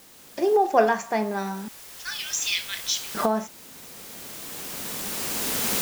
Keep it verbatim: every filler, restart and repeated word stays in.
I think more for last time lah because